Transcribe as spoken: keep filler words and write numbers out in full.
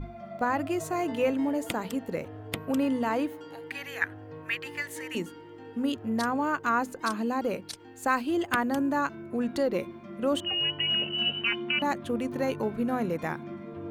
ᱵᱟᱨᱜᱮᱥᱟᱭ ᱜᱮᱞ ᱢᱚᱬᱮ ᱥᱟᱹᱦᱤᱛ ᱨᱮ ᱩᱱᱤ ᱞᱟᱭᱤᱯᱷ ᱳᱠᱮ ᱨᱮᱭᱟᱜ ᱢᱮᱰᱤᱠᱮᱞ ᱥᱤᱨᱤᱡᱽ ᱢᱤᱫ ᱱᱟᱣᱟ ᱟᱸᱥ ᱟᱦᱞᱟ ᱨᱮ ᱥᱟᱦᱤᱞ ᱟᱱᱚᱱᱫᱚ ᱟᱜ ᱩᱞᱴᱟᱹ ᱨᱮ ᱨᱳᱥᱱᱤ ᱟᱜ ᱪᱩᱨᱤᱛ ᱨᱮᱭ ᱚᱵᱷᱤᱱᱚᱭ ᱞᱮᱫᱟ ᱾